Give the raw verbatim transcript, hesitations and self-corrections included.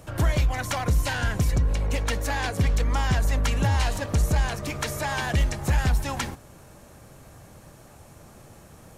Pray when I saw the signs. Hypnotized, victimized, empty lies, emphasized, kicked aside in the time. Still we